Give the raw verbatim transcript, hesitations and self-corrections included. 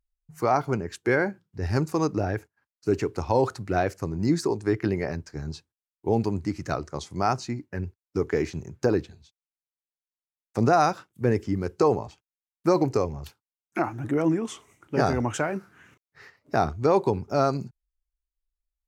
vragen we een expert de hemd van het lijf, zodat je op de hoogte blijft van de nieuwste ontwikkelingen en trends rondom digitale transformatie en location intelligence. Vandaag ben ik hier met Thomas. Welkom Thomas. Ja, dankjewel Niels. Leuk ja. dat je er mag zijn. Ja, welkom. Um,